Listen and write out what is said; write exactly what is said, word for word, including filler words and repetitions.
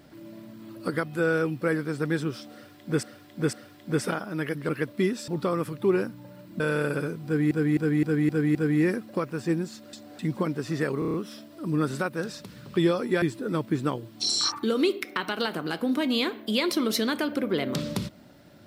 Al cap d'un parell o tres de mesos d'estar en aquest, en aquest pis, portava una factura de, de, de, de, de, de, de quatre-cents cinquanta-sis euros amb unes dates que jo ja he vist en el pis nou. L'O M I C ha parlat amb la companyia i han solucionat el problema.